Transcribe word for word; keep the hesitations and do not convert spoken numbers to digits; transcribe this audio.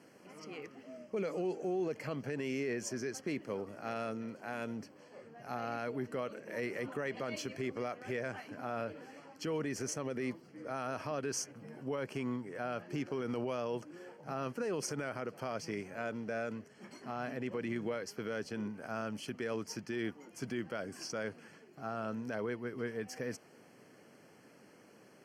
It's to you. Well, look, all, all the company is, is its people. Um, and uh, we've got a, a great bunch of people up here. Uh, Geordies are some of the uh, hardest working uh, people in the world, uh, but they also know how to party. And um, uh, anybody who works for Virgin um, should be able to do to do both. So, um, no, we, we, it's, it's